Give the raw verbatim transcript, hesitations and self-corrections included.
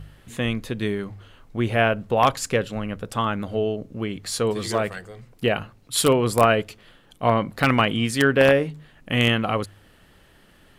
thing to do. We had block scheduling at the time the whole week. So it Did was you go like, to Franklin? Yeah. So it was like um, kind of my easier day. And I was